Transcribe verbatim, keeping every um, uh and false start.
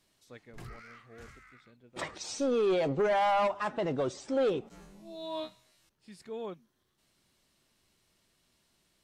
It's like I'm wondering how it presented up. Shit, bro, I'm finna go sleep. What? She's going.